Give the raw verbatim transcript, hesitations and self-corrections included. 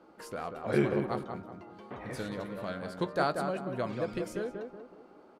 Pixel ab. Also mal drauf achten. Wenn es dir noch nicht aufgefallen ist. Guck da zum Beispiel, wir haben wieder Pixel.